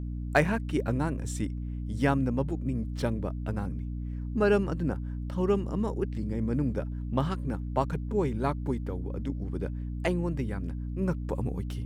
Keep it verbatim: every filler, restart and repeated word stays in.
ꯑꯩꯍꯥꯛꯀꯤ ꯑꯉꯥꯡ ꯑꯁꯤ ꯌꯥꯝꯅ ꯃꯕꯨꯛꯅꯤꯡ ꯆꯪꯕ ꯑꯉꯥꯡꯅꯤ, ꯃꯔꯝ ꯑꯗꯨꯅ ꯊꯧꯔꯝ ꯑꯃ ꯎꯠꯂꯤꯉꯩ ꯃꯅꯨꯡꯗ ꯃꯍꯥꯛꯅ ꯄꯥꯈꯠꯄꯣꯏ-ꯂꯥꯛꯄꯣꯏ ꯇꯧꯕ ꯑꯗꯨ ꯎꯕꯗ ꯑꯩꯉꯣꯟꯗ ꯌꯥꯝꯅ ꯉꯛꯄ ꯑꯃ ꯑꯣꯏꯈꯤ ꯫